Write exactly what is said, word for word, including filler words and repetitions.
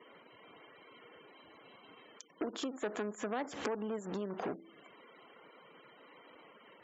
Учиться танцевать под лезгинку.